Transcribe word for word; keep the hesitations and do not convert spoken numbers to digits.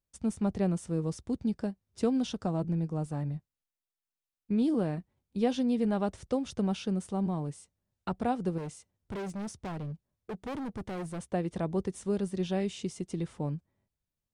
смотря на своего спутника темно-шоколадными глазами. «Милая, я же не виноват в том, что машина сломалась», оправдываясь, произнес парень, упорно пытаясь заставить работать свой разряжающийся телефон.